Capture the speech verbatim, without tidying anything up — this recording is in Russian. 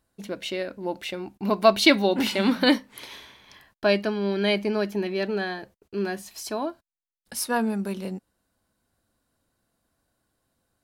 вообще в общем, вообще в общем. Поэтому на этой ноте, наверное, у нас все. С вами были